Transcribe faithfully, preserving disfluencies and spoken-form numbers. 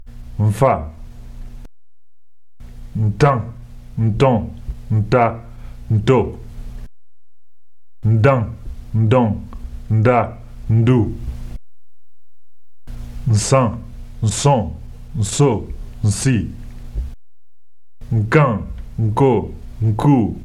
mfa, ntan, nton, nta, nto, ndan, ndon, nda, ndu, nsan, nson, nso, nsi, nkan, nko, nku,